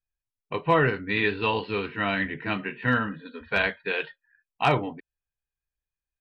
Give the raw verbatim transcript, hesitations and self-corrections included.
A part of me is also trying to come to terms with the fact that I won't be